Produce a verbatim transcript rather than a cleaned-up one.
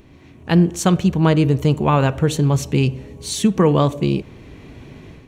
And some people might even think, wow, that person must be super wealthy.